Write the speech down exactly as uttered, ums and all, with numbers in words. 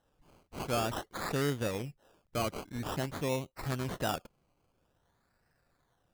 slash survey dot essential tennis dot